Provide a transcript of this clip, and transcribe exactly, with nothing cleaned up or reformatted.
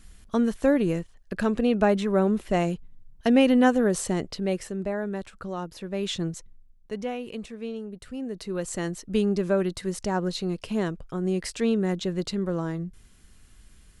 On the thirtieth, accompanied by Jerome Fay, I made another ascent to make some barometrical observations, the day intervening between the two ascents being devoted to establishing a camp on the extreme edge of the timberline.